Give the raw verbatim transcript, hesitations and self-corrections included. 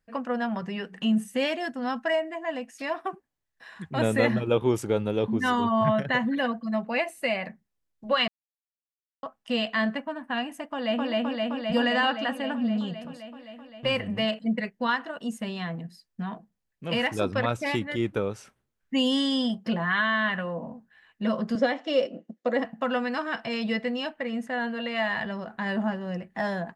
comprar una moto. Y yo, ¿en serio? ¿Tú no aprendes la lección? O No, no, no sea, lo juzgo, no lo juzgo. no, estás loco, no puede ser. Bueno, que antes cuando estaba en ese colegio, yo le daba clase a los niñitos, pero Ujú. de entre cuatro y seis años, ¿no? Uf, Era los súper más chévere. chiquitos. Sí, claro. Lo- tú sabes que por, por lo menos ah, eh, yo he tenido experiencia dándole a los, a los adole- a